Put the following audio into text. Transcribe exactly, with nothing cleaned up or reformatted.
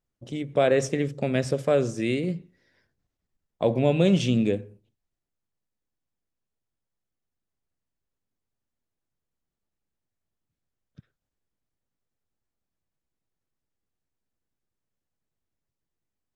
que parece que ele começa a fazer alguma mandinga.